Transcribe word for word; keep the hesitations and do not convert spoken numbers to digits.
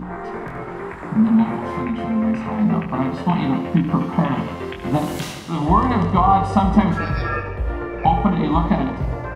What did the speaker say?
And the next century is high enough. But I just want you to be prepared that the Word of God sometimes, open it, you look at it,